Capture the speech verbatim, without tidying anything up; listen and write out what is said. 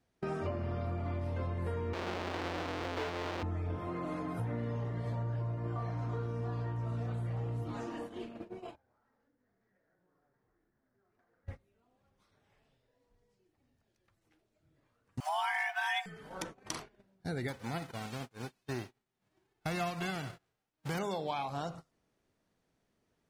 Yeah, they got the mic on, don't they? Let's see. How y'all doing? Been a little while, huh?